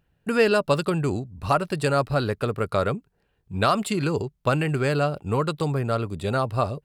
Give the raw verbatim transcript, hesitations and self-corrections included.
రెండువేల పదకొండు భారత జనాభా లెక్కల ప్రకారం, నామ్చిలో పన్నెండు వేల నూట తొంభై నాలుగు జనాభా